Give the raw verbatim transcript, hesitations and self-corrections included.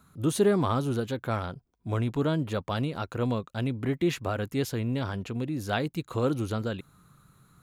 दुसऱ्या म्हाझुजाच्या काळांत, मणिपुरांत जपानी आक्रमक आनी ब्रिटीश भारतीय सैन्य हांचेमदीं जायतीं खर झुजां जालीं.